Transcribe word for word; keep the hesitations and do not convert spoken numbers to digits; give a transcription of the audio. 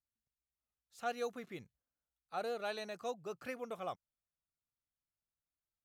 सारियाव फैफिन आरो रायलायनायखौ गोख्रै बन्द खालाम।